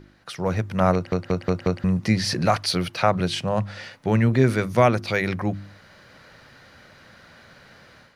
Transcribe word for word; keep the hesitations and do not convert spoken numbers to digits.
Rohypnol, these lots of tablets, you know. But when you give a volatile group